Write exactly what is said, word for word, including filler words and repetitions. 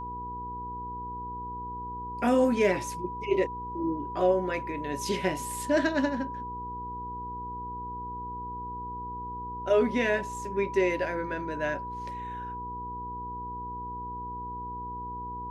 Oh yes, we did it. Oh my goodness, yes. Oh yes, we did. I remember that.